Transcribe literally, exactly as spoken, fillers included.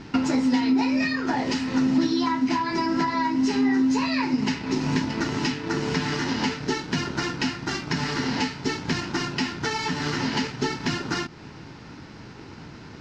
Just learn the numbers. We are gonna learn to ten.